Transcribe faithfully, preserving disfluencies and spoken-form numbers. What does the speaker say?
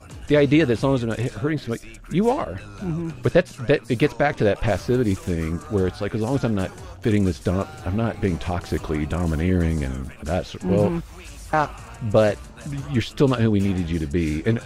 the idea that as long as they're not hurting somebody, you are. Mm-hmm. But that's that. It gets back to that passivity thing where it's like, as long as I'm not fitting this, dom- I'm not being toxically domineering, and that's well. Mm-hmm. uh, but you're still not who we needed you to be. And